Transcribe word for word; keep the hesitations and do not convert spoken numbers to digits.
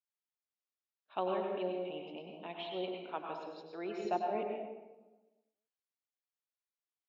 Color field painting actually encompasses three separate